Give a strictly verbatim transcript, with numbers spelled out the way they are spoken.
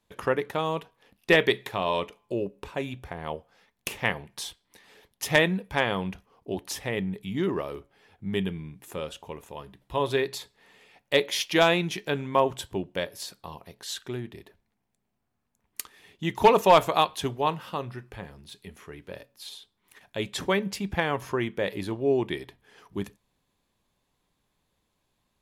credit card, debit card or PayPal count. ten pounds or ten euro minimum first qualifying deposit. Exchange and multiple bets are excluded. You qualify for up to one hundred pounds in free bets. A twenty pounds free bet is awarded with